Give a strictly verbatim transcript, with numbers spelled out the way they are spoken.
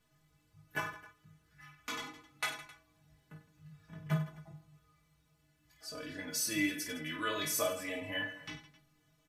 So you're going to see it's going to be really sudsy in here.